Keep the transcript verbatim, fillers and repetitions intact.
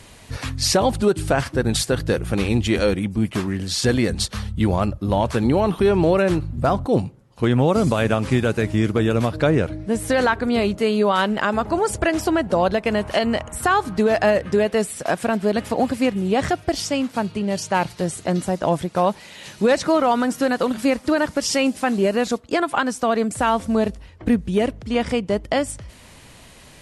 Selfdoodvegter en stigter van die N G O Reboot Your Resilience, Johan Laten. Johan, goeiemôre en welkom. Goeiemôre, baie dankie dat ek hier by julle mag kuier. Dis so lekker om jou hier te hê, Johan. Um, maar kom ons spring sommer dadelik in dit in. Selfdood uh, dood is uh, verantwoordelik vir ongeveer nege persent van tienersterftes in Suid-Afrika. Hoërskoolramings toon dat ongeveer twintig persent van leerders op een of ander stadium selfmoord probeer pleeg het. Dit is